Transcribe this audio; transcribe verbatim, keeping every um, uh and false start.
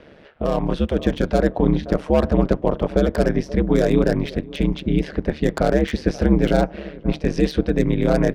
Am văzut o cercetare cu niște foarte multe portofele care distribuie aiurea niște cinci E T H câte fiecare și se strâng deja niște zeci sute de milioane